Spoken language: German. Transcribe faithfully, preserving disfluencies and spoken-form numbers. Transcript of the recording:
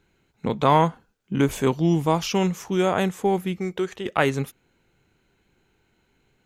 Nordin Le Férou war schon früher ein vorwiegend durch die Eisen